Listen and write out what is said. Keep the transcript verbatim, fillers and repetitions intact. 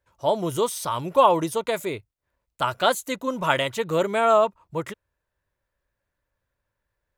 हो म्हजो सामको आवडीचो कॅफे, ताकाच तेंकून भाड्याचें घर मेळप म्हटल्यार